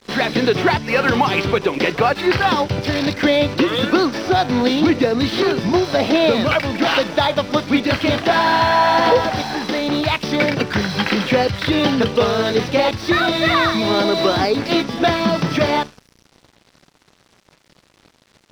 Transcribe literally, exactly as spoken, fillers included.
Trapped in the trap the other mice, but don't get caught yourself. Turn the crank, boom, suddenly we're down the chute. Move the hand, the marble drop, the dive, flip, we just can't stop. This is zany action, a crazy contraption, the fun is catching. You wanna bite? It's Mousetrap.